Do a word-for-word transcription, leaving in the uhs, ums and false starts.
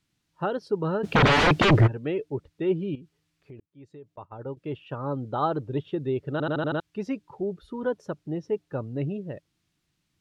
हर सुबह किराए के घर में उठते ही खिड़की से पहाड़ों के शानदार दृश्य देखना किसी खूबसूरत सपने से कम नहीं है।